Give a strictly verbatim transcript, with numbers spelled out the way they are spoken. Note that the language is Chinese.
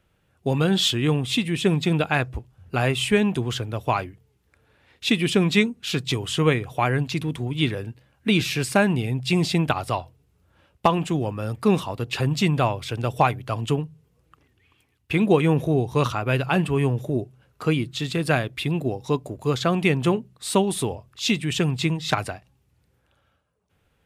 我们使用戏剧圣经的 app 来宣读神的话语。戏剧圣经是九十位华人基督徒艺人历时三年精心打造，帮助我们更好地沉浸到神的话语当中。苹果用户和海外的安卓用户可以直接在苹果和谷歌商店中搜索戏剧圣经下载。